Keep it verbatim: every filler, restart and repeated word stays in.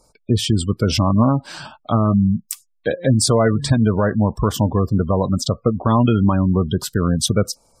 issues with the genre. Um, and so I would tend to write more personal growth and development stuff, but grounded in my own lived experience. So that's